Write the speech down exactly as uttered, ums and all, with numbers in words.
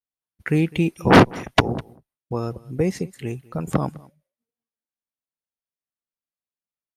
Treaty of Espoo were basically confirmed.